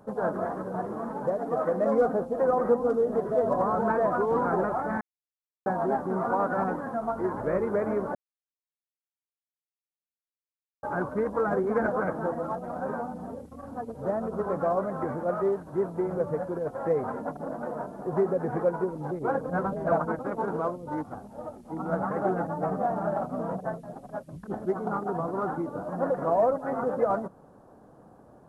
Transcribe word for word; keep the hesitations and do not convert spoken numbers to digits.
And then you have to sit around to the music. One man to understand this important is very, very important. And people are eager to accept. Then it is the government difficulty, this being a secular state. You see the difficulty will be. Speaking on the Bhagavad Gita. The government is the